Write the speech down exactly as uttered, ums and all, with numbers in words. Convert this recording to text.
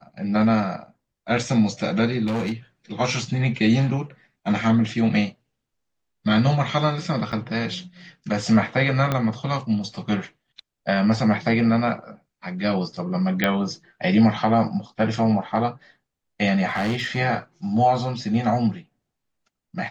ان انا ارسم مستقبلي اللي هو ايه العشر سنين الجايين دول، انا هعمل فيهم ايه. مع انهم مرحله انا لسه ما دخلتهاش، بس محتاج ان انا لما ادخلها اكون مستقر. آه مثلا محتاج ان انا هتجوز. طب لما اتجوز هي دي مرحله مختلفه، ومرحله يعني هعيش فيها معظم سنين عمري.